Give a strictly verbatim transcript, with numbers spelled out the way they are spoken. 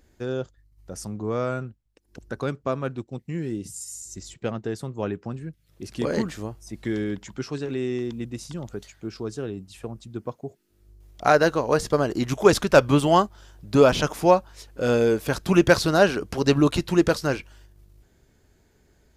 t'as Sangohan, t'as quand même pas mal de contenu et c'est super intéressant de voir les points de vue. Et ce qui est ouais, cool, tu vois, c'est que tu peux choisir les, les décisions en fait, tu peux choisir les différents types de parcours. Ah d'accord, ouais c'est pas mal. Et du coup est-ce que t'as besoin de à chaque fois euh, faire tous les personnages pour débloquer tous les personnages?